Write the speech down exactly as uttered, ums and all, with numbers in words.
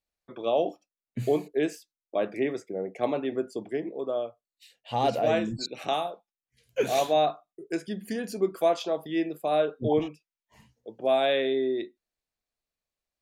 gebraucht und ist bei Dreves gelandet. Kann man den Witz so bringen oder? Hart ich eigentlich. Weiß nicht, hart. Aber es gibt viel zu bequatschen auf jeden Fall und bei